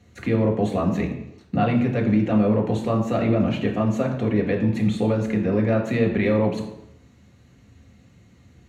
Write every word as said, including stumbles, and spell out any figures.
europoslanci. Na linke tak vítam europoslanca Ivana Štefanca, ktorý je vedúcim slovenskej delegácie pri Európskej